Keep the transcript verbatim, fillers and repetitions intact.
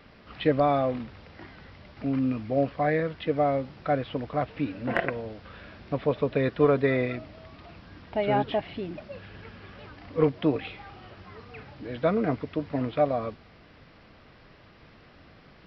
ceva, un bonfire, ceva care s-a lucrat fin, nu, s-o, nu a fost o tăietură de... Tăiată fin. Rupturi. Deci, dar nu ne-am putut pronunța la